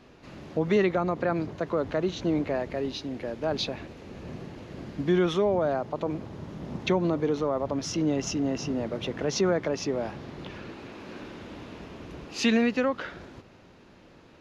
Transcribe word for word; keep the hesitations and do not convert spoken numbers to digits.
У берега оно прям такое коричневенькое, коричневенькое. Дальше бирюзовое, потом темно-бирюзовое, потом синее, синее, синее. Вообще красивое, красивое. Сильный ветерок.